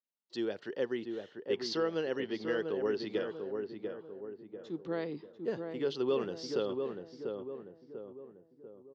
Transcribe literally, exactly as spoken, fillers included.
do after every, do after every big sermon, every big miracle? Where does he go? Where does he go? Where does he go? To pray. To yeah, pray. He goes to the wilderness. Yeah, he goes so, to the wilderness. So, so, so, so,